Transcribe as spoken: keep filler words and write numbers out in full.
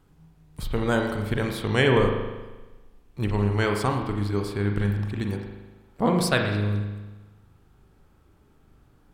Вспоминаем конференцию Мейла. Не помню, Мейл сам в итоге сделал себе ребрендинг или нет? По-моему, сами сделали.